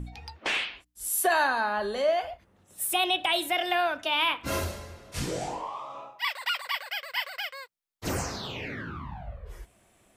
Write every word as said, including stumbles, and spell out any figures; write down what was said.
साले सैनिटाइजर लो क्या?